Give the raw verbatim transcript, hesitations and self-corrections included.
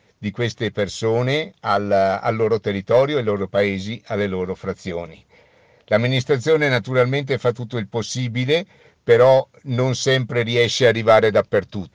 di queste persone al, al loro territorio, ai loro paesi, alle loro frazioni. L'amministrazione naturalmente fa tutto il possibile, però non sempre riesce ad arrivare dappertutto.